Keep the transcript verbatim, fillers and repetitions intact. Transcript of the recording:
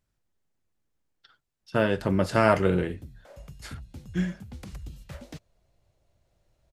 ใช่ธรรมชาติเลย